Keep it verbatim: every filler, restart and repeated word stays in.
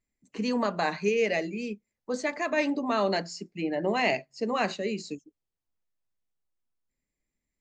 cria uma barreira ali, você acaba indo mal na disciplina, não é? Você não acha isso?